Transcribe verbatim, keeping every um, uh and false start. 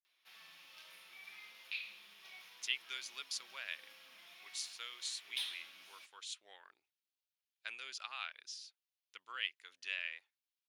Take those lips away, which so sweetly were forsworn, and those eyes, the break of day.